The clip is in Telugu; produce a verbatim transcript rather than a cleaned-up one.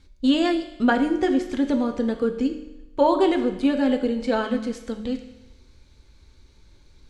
ఏఐ మరింత విస్తృతమవుతున్న కొద్దీ పోగల ఉద్యోగాల గురించి ఆలోచిస్తుంటే